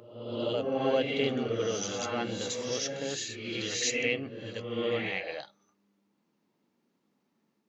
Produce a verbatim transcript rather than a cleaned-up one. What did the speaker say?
La cua té nombroses bandes fosques i l'extrem de color negre.